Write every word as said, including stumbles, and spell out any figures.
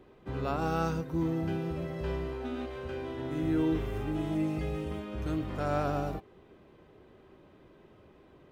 Largo e ouvi cantar